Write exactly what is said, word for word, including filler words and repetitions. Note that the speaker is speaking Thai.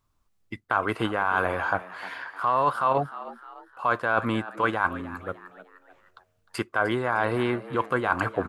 จิตวิทยาอะไรนะครับเขาเขาพอจะมีตัวอย่างแบบจิตวิทยาที่ยกตัวอย่างให้ผม